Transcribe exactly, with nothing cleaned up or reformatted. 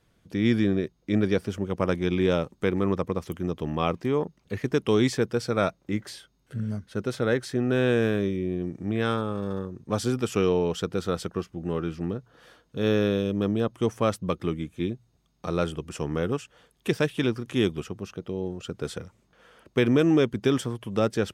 ότι ήδη είναι διαθέσιμο για παραγγελία. Περιμένουμε τα πρώτα αυτοκίνητα τον Μάρτιο. Έρχεται το ι σι τέσσερα εξ. Ναι. σι τέσσερα εξ είναι μια... βασίζεται στο σι τέσσερα σε cross που γνωρίζουμε, ε, με μια πιο fastback λογική. Αλλάζει το πίσω μέρος και θα έχει και ηλεκτρική έκδοση όπως και το σι τέσσερα. Περιμένουμε επιτέλους αυτό το Dacia